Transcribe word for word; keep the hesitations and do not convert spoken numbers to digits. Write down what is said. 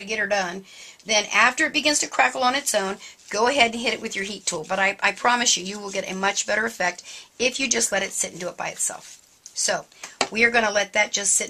get her done. Then after it begins to crackle on its own, go ahead and hit it with your heat tool. But I, I promise you, you will get a much better effect if you just let it sit and do it by itself. So we are going to let that just sit